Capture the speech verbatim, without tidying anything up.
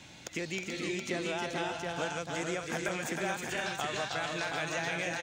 जो दी चल रहा था वो अब खत्म हो चुका। अब अपना अपना घर जाएंगे।